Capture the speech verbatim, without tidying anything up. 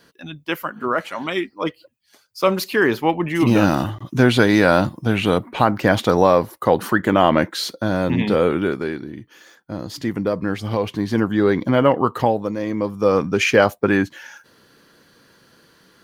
in a different direction. Maybe like, so I'm just curious, what would you have yeah, done? There's a, uh, there's a podcast I love called Freakonomics, and mm-hmm. uh, the, the, uh, Stephen Dubner's the host, and he's interviewing, and I don't recall the name of the, the chef, but he's,